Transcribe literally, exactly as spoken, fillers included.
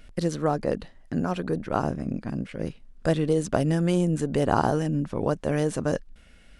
It is rugged and not a good driving country, but it is by no means a bit island for what there is of it.